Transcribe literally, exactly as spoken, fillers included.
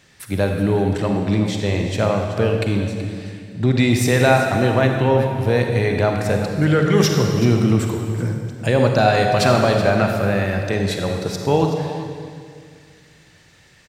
גלעד בלום, שלמה גלינשטיין, שרף פרקינס, דודי סלע, אמיר ויינטרוב, וגם קצת... יוליה גלושקו. יוליה גלושקו. היום אתה פרשן הבית בענף הטניס של ערוץ הספורט.